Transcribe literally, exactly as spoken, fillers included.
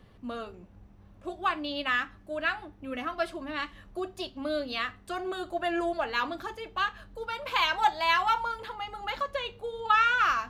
มึงทุกวันนี้นะกูนั่งอยู่ในห้องประชุมใช่ไหมกูจิกมืออย่างเงี้ยจนมือกูเป็นรูหมดแล้วมึงเข้าใจปะกูเป็นแผลหมดแล้วว่ามึงทำไมมึงไม่เข้าใจกูอ่ะ